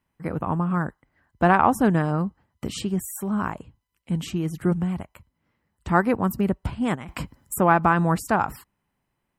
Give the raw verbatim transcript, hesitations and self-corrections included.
it with all my heart. But I also know that she is sly and she is dramatic. Target wants me to panic, so I buy more stuff.